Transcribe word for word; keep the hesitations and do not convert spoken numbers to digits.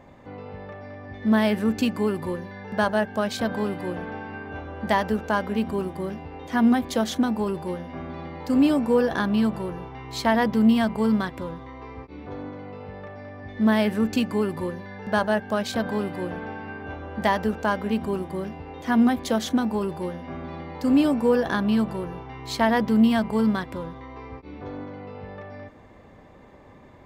মায়ের রুটি গোল গোল, বাবার পয়সা গোল গোল, দাদুর পাগড়ি গোল গোল, ঠাম্মার চশমা গোল গোল, তুমিও গোল আমিও গোল, সারা দুনিয়া গোল মাটল। মায়ের রুটি গোল গোল, বাবার পয়সা গোল গোল, দাদুর পাগড়ি গোল গোল, ঠাম্মার চশমা গোল গোল, তুমিও গোল আমিও গোল, সারা দুনিয়া গোল মাটল।